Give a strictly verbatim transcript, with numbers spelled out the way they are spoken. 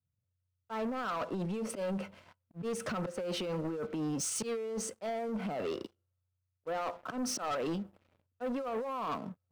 By now, if you think this conversation will be serious and heavy, well, I'm sorry, but you are wrong.